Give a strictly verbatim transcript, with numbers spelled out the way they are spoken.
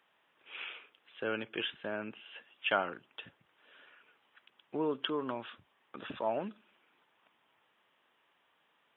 seventy percent charged. We'll turn off the phone.